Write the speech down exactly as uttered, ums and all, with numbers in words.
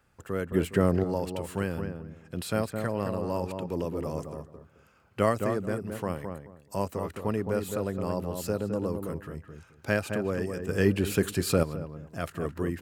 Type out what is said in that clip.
After Edgar's Journal lost a friend, and South Carolina lost a beloved author. Dorothea Benton Frank, author of twenty best-selling novels set in the Low Country, passed away at the age of sixty-seven after a brief